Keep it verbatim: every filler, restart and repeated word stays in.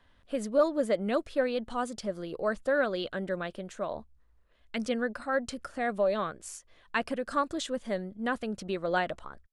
His will was at no period positively or thoroughly under my control. And in regard to clairvoyance, I could accomplish with him nothing to be relied upon.